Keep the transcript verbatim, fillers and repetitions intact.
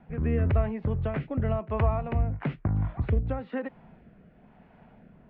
ਦੇ ਤਾਂ ਹੀ ਸੋਚਾਂ ਕੁੰਡਣਾ ਪਵਾ ਲਵਾਂ ਸੋਚਾਂ ਸ਼ਰ